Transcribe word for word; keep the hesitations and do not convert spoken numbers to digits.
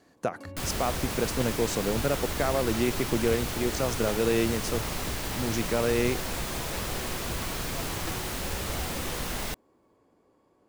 Tak, zpátky k Prestonu Nicholsovi. On teda potkával lidi, ty chodili, kteří ho třeba zdravili, něco mu říkali.